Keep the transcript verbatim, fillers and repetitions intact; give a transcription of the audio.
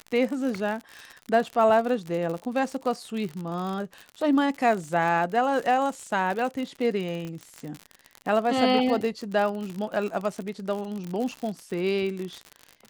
certeza já das palavras dela. Conversa com a sua irmã. Sua irmã é casada, ela, ela sabe, ela tem experiência. Ela vai saber É, poder te dar uns bons, ela vai saber te dar uns bons conselhos.